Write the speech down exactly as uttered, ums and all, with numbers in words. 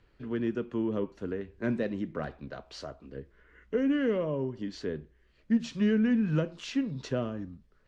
Winnie the Pooh hopefully, and then he brightened up suddenly. "Anyhow," he said, "it's nearly luncheon time.